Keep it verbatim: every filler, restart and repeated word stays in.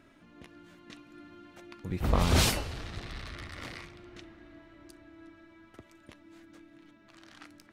We'll be fine.